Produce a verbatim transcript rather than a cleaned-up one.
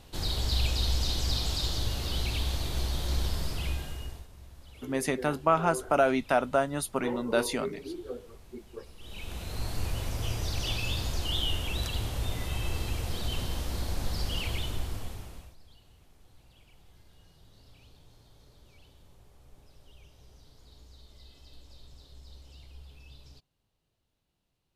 Mesetas bajas para evitar daños por inundaciones.